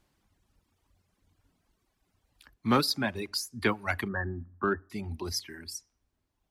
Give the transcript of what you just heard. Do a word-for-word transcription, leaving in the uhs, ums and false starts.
Most medics don't recommend birthing blisters.